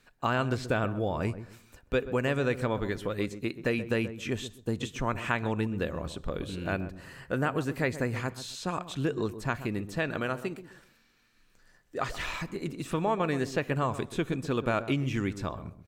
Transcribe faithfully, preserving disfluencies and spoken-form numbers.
I understand why, but whenever they come up against one, it, it, they they just they just try and hang on in there, I suppose, mm. and and that was the case. They had such little attacking intent. I mean, I think it, it, for my money, in the second half, it took until about injury time